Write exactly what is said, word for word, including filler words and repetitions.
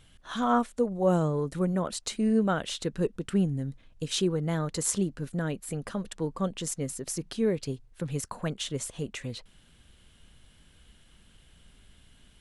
Half the world were not too much to put between them if she were now to sleep of nights in comfortable consciousness of security from his quenchless hatred.